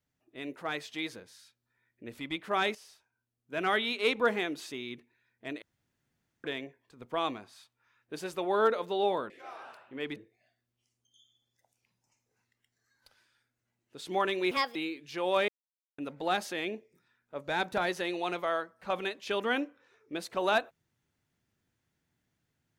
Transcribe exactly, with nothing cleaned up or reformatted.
in Christ Jesus. And if ye be Christ, then are ye Abraham's seed, and according to the promise. This is the word of the Lord. You may be. This morning we have the joy and the blessing of baptizing one of our covenant children, Miss Colette.